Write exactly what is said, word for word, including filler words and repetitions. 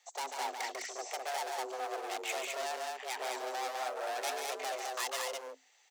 stuff like that, just something that I love a little bit more, yeah, more rewarding, because I, I didn't